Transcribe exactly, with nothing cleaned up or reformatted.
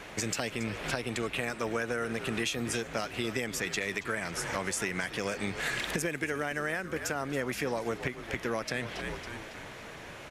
And taking take into account the weather and the conditions, but here the M C G, the ground's obviously immaculate, and there's been a bit of rain around, but um, yeah, we feel like we've picked, picked the right team.